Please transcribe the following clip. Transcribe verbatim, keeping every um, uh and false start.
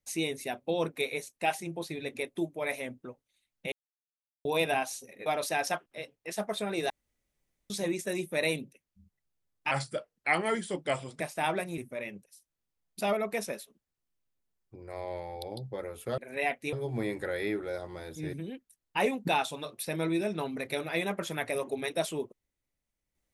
paciencia, porque es casi imposible que tú, por ejemplo, eh, puedas, eh, o sea, esa, eh, esa personalidad se viste diferente. Hasta han habido casos que hasta hablan diferentes. ¿Sabes lo que es eso? No, pero eso es Reactivo. algo muy increíble, déjame decir. Ujú. Hay un caso, no, se me olvidó el nombre, que una- hay una persona que documenta su